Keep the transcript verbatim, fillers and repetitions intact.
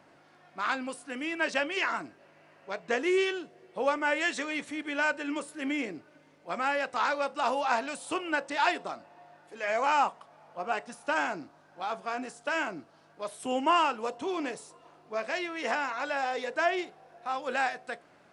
مع المسلمين جميعا، والدليل هو ما يجري في بلاد المسلمين وما يتعرض له أهل السنة أيضا في العراق وباكستان وأفغانستان والصومال وتونس وغيرها على يدي هؤلاء التكفير.